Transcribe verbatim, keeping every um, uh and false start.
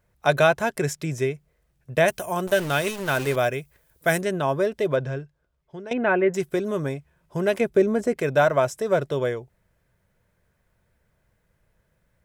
Agatha Christie J death on the Nile नाले वारे पंहिंजे नॉविल ते ॿधल हुन ई नाले जी फ़िल्म में हुन खे फ़िल्म जे किरदार वास्ते वरितो वियो।